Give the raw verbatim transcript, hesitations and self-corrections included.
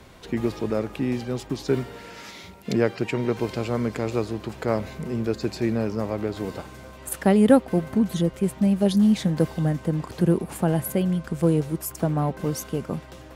gospodarki i w związku z tym, jak to ciągle powtarzamy, każda złotówka inwestycyjna jest na wagę złota. W skali roku budżet jest najważniejszym dokumentem, który uchwala Sejmik Województwa Małopolskiego.